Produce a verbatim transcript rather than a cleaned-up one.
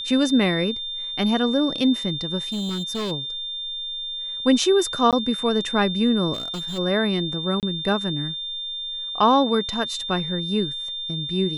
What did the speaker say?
She was married and had a little infant of a few months old. When she was called before the tribunal of Hilarion the Roman governor, all were touched by her youth and beauty.